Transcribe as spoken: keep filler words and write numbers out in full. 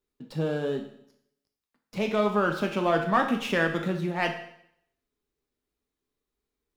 to take over such a large market share because you had